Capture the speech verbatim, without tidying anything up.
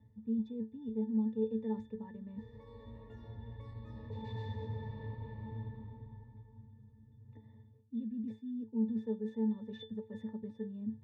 BJP रहनुमा के एतराज़ के बारे में। ये बीबीसी उर्दू सर्विस है। नाज़िश ज़फ़र से खबरें सुनिए।